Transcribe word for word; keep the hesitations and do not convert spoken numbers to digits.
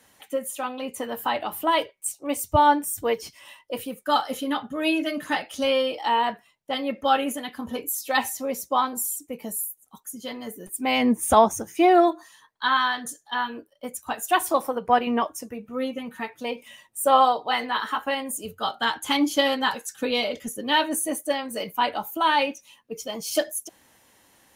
reacted strongly to the fight or flight response, which if you've got, if you're not breathing correctly, uh, then your body's in a complete stress response because oxygen is its main source of fuel. And um, it's quite stressful for the body not to be breathing correctly. So when that happens, you've got that tension that's created because the nervous system's in fight or flight, which then shuts